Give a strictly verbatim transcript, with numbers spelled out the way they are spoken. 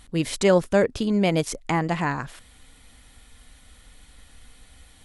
We've still thirteen minutes and a half.